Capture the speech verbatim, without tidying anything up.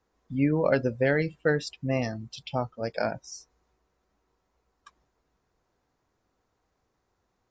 You are the very first man to talk like us.